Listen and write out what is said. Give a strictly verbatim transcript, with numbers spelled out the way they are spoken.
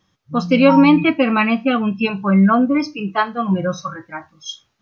Posteriormente permanece algún tiempo en Londres pintando numerosos retratos.